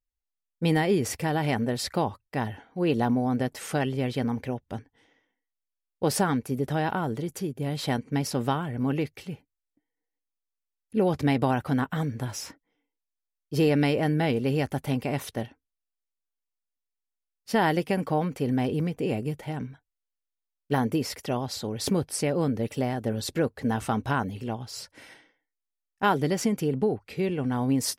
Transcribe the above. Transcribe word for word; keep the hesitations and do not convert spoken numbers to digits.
Mina iskalla händer skakar och illamåendet sköljer genom kroppen. Och samtidigt har jag aldrig tidigare känt mig så varm och lycklig. Låt mig bara kunna andas. Ge mig en möjlighet att tänka efter. Kärleken kom till mig i mitt eget hem. Bland disktrasor, smutsiga underkläder och spruckna champagneglas. Alldeles intill bokhyllorna och min